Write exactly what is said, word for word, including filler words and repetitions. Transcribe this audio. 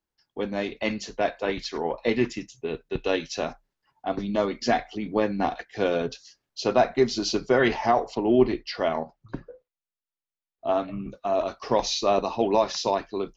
when they entered that data or edited the, the data, and we know exactly when that occurred. So that gives us a very helpful audit trail um, uh, across uh, the whole life cycle of